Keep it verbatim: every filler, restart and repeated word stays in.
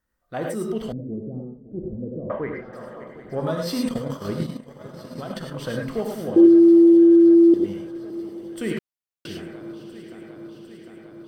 来自不同国家、不同的教会，我们心同合意，完成神托付我们的使命。最